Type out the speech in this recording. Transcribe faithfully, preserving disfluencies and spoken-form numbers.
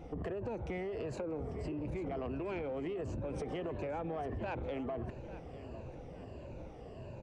Concreto es que eso significa los nueve o diez consejeros que vamos a estar en